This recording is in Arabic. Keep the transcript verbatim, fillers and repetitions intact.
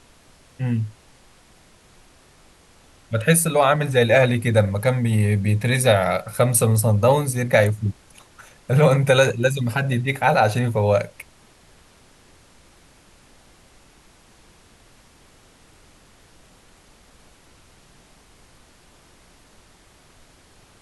امم ما تحس اللي هو عامل زي الاهلي كده لما كان بي... بيترزع خمسه من صن داونز يرجع يفوق. اللي هو انت لا- لازم حد يديك علقه عشان يفوقك.